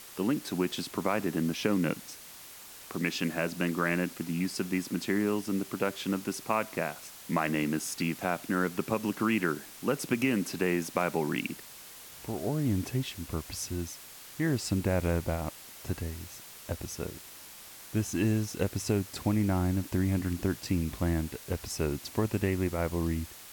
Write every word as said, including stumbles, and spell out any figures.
the link to which is provided in the show notes. Permission has been granted for the use of these materials in the production of this podcast. My name is Steve Hafner of The Public Reader. Let's begin today's Bible read. For orientation purposes, here is some data about today's episode. This is episode twenty-nine of three hundred thirteen planned episodes for the Daily Bible Read